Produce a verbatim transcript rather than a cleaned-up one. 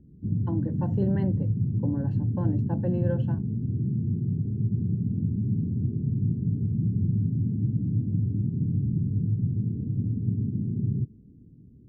aunque fácilmente, como la sazón está peligrosa,